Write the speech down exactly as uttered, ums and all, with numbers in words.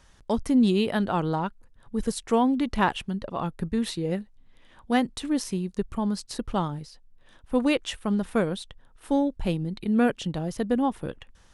Ottigny and Arlac, with a strong detachment of arquebusiers, went to receive the promised supplies, for which, from the first, full payment in merchandise had been offered.